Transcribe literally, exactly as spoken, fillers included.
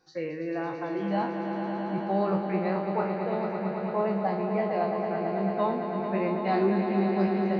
sé, de la salida, tipo los primeros puestos, tipo ventanilla, te va a costar un montón, diferente al último puesto que